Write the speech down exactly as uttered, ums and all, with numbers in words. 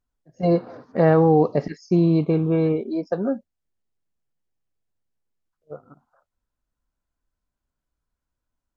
जैसे अ, वो SSC, railway, ये सब ना।